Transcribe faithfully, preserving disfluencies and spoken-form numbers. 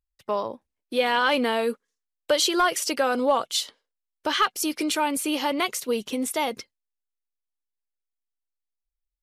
Yeah, I know, but she likes to go and watch. Perhaps you can try and see her next week instead.